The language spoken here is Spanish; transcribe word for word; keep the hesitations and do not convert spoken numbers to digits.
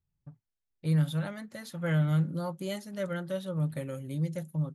Y no solamente eso, pero no, no piensen de pronto eso porque los límites como